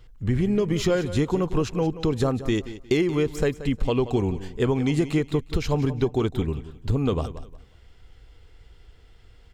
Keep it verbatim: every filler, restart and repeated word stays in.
বিভিন্ন বিষয়ের যে কোনো প্রশ্ন উত্তর জানতে এই ওয়েবসাইটটি ফলো করুন এবং নিজেকে তথ্য সমৃদ্ধ করে তুলুন। ধন্যবাদ।